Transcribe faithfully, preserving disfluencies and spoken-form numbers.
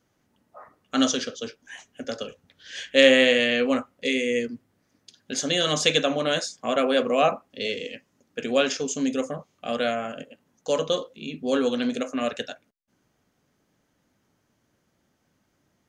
Ah, no, soy yo, soy yo. Está todo bien. Eh, bueno, eh, el sonido no sé qué tan bueno es. Ahora voy a probar. Eh, pero igual yo uso un micrófono. Ahora eh, corto y vuelvo con el micrófono a ver qué tal.